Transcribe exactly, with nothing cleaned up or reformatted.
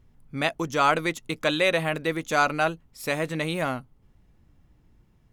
ਮੈਂ ਉਜਾੜ ਵਿੱਚ ਇਕੱਲੇ ਰਹਿਣ ਦੇ ਵਿਚਾਰ ਨਾਲ ਸਹਿਜ ਨਹੀਂ ਹਾਂ।